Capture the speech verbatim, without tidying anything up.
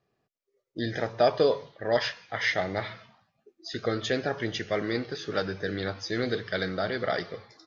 Il trattato Rosh Hashanah si concentra principalmente sulla determinazione del calendario ebraico.